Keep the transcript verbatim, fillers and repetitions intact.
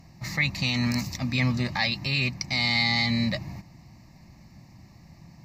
freaking B M W i eight, and